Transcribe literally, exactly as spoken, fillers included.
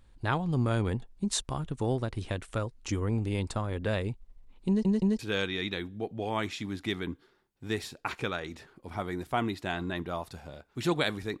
Now on the moment, in spite of all that he had felt during the entire day, in the... In the, in the earlier, you know, what, why she was given this accolade of having the family stand named after her. We talk about everything.